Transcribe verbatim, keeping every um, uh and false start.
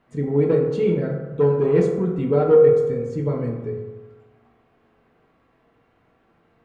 distribuida en China, donde es cultivado extensivamente.